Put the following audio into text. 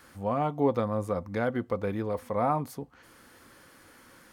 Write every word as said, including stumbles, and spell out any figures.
Два года назад Габи подарила Францу